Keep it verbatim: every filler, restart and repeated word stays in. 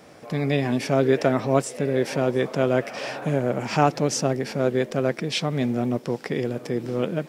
Néhány felvétel, harcterei felvételek, hátországi felvételek és a mindennapok életéből.